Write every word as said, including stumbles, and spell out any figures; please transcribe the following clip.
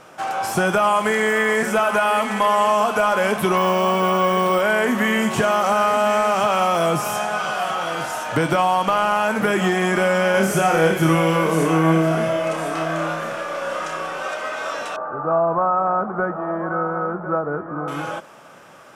صدا می زدم مادرت رو ای بیکس، به دامن بگیره سرت رو، به دامن بگیره سرت رو.